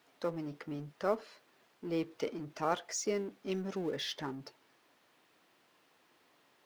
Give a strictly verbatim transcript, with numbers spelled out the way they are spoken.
Dominik Mintoff lebte in Tarxien im Ruhestand.